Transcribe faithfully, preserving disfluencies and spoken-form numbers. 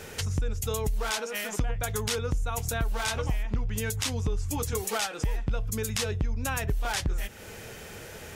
Sinister riders, silverback gorillas, Southside riders, Nubian cruisers, full tilt riders, La Familia United bikers.